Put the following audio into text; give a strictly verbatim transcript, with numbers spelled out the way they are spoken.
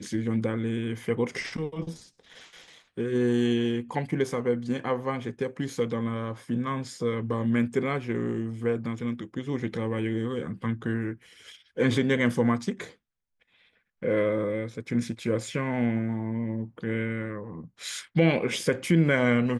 décision d'aller faire autre chose. Et comme tu le savais bien, avant, j'étais plus dans la finance. Euh, bah, maintenant, je vais dans une entreprise où je travaillerai en tant qu'ingénieur informatique. Euh, c'est une situation que... Bon, c'est une euh,